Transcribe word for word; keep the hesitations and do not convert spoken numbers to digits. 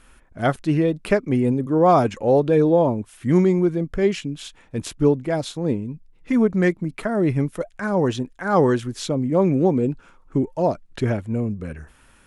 After he had kept me in the garage all day long, fuming with impatience and spilled gasoline, he would make me carry him for hours and hours with some young woman who ought to have known better.